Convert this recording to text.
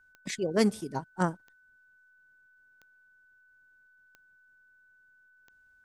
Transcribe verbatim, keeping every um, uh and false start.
是有问题的啊。